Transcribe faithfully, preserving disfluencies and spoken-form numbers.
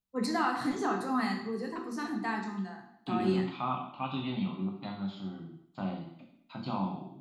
我知道很小众哎，我觉得他不算很大众的对对对，导演。他他这边有一个片子是在，他叫